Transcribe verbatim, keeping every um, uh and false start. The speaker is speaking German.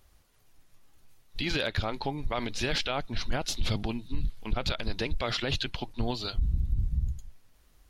Diese Erkrankung war mit sehr starken Schmerzen verbunden und hatte eine denkbar schlechte Prognose.